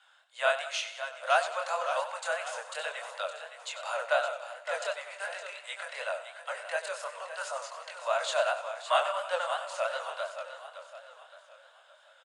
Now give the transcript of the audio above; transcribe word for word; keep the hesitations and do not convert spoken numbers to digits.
या दिवशी राजपथावर औपचारिक संचलने होतात, जी भारताला त्याच्या विविधतेतील एकतेला आणि त्याच्या समृद्ध सांस्कृतिक वारशाला मानवंदना सादर होतात.